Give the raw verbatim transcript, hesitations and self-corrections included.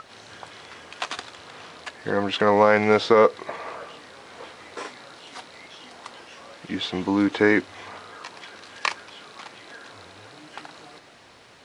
Here I'm just going to line this up. Use some blue tape.